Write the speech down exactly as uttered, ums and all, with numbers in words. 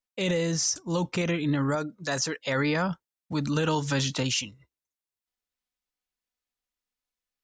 It is located in a rugged desert area with little vegetation.